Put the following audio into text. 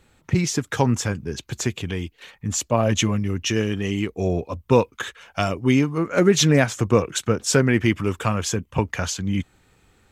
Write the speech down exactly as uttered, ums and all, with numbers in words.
piece of content that's particularly inspired you on your journey, or a book? Uh, we originally asked for books, but so many people have kind of said podcasts and you.